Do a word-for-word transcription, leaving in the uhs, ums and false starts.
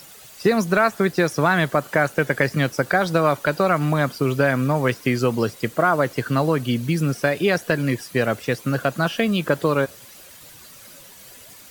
Всем здравствуйте, с вами подкаст «Это коснется каждого», в котором мы обсуждаем новости из области права, технологий, бизнеса и остальных сфер общественных отношений, которые